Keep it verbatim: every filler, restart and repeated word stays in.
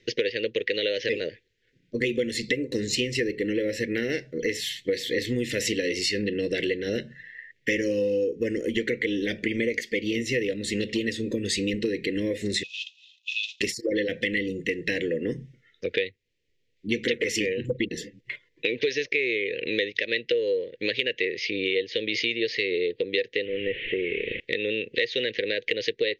Despreciando porque no le va a hacer sí. nada. Ok, bueno, si tengo conciencia de que no le va a hacer nada, es, pues, es muy fácil la decisión de no darle nada. Pero, bueno, yo creo que la primera experiencia, digamos, si no tienes un conocimiento de que no va a funcionar, que sí vale la pena el intentarlo, ¿no? Ok. Yo creo que sí. ¿Qué opinas? Pues es que el medicamento, imagínate, si el zombicidio se convierte en un, este, en un, es una enfermedad que no se puede